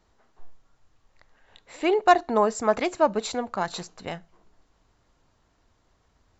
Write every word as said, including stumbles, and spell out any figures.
фильм портной смотреть в обычном качестве